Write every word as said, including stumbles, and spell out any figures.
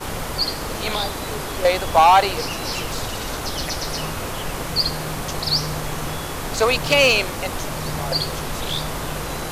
He might be the body. So he came and